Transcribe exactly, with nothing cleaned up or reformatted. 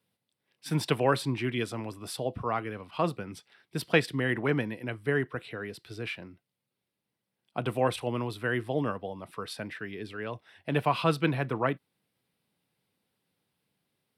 Since divorce in Judaism was the sole prerogative of husbands, this placed married women in a very precarious position. A divorced woman was very vulnerable in the first century Israel, and if a husband had the right